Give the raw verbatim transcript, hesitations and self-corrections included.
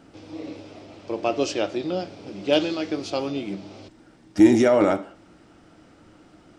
Προπατώσει Αθήνα, Γιάννενα και Θεσσαλονίκη. Την ίδια ώρα.